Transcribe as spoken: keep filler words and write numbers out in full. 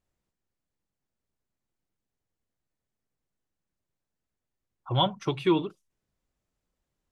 Tamam, çok iyi olur.